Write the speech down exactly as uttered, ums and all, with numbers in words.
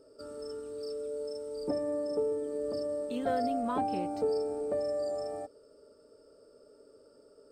E-learning market.